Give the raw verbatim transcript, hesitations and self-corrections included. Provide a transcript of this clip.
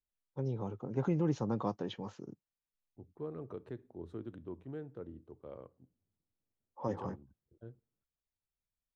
何があるかな。逆にノリさんなんかあったりします？僕はなんか結構そういう時ドキュメンタリーとかはいはい。見ちゃうんですよね。